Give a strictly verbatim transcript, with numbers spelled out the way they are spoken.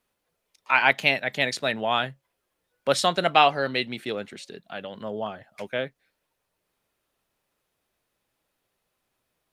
I, I can't I can't explain why, but something about her made me feel interested. I don't know why. Okay.